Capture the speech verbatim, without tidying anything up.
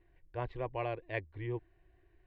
কাঁচরাপাড়ার এক গৃহ